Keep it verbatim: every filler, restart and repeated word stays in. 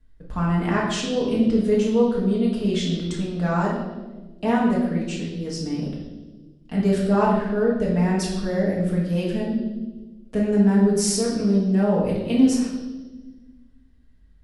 upon an actual individual communication between God and the creature he has made. And if God heard the man's prayer and forgave him, then the man would certainly know it in his